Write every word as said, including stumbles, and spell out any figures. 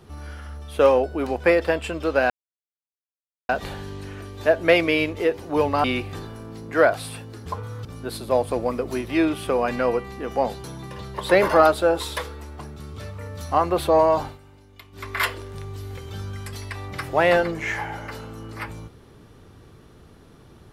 So we will pay attention to that. That may mean it will not be dressed. This is also one that we've used, so I know it, it won't. Same process on the saw, flange,